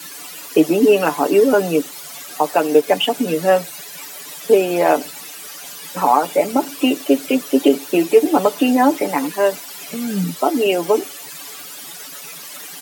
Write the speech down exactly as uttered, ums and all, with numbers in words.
thì dĩ nhiên là họ yếu hơn nhiều, họ cần được chăm sóc nhiều hơn. Thì uh, họ sẽ mất cái, cái, cái, cái, cái triệu chứng mà mất trí nhớ sẽ nặng hơn. Ừ. Có nhiều vấn